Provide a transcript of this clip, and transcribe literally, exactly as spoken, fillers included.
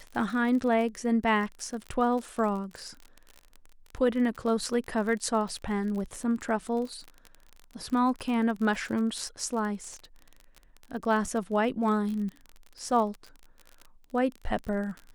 select the hind legs and backs of twelve frogs. Put in a closely covered saucepan with some truffles, a small can of mushrooms sliced, a glass of white wine, salt, white pepper,